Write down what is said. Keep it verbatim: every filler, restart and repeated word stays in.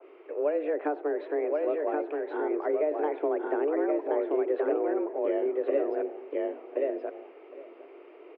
What is your customer experience What is your like? customer experience um, Are you guys an actual like dining room, or do you just go in, or do you just go in? Yeah, it is.